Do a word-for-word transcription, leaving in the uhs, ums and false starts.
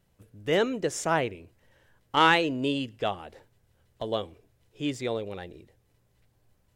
them deciding, I need God alone. He's the only one I need.